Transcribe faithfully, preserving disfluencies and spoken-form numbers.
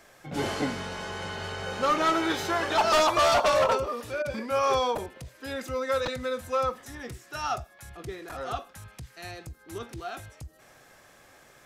No, not in his shirt! No! No! No! Phoenix, we only got eight minutes left. Phoenix, stop! Okay, now right. Up and look left.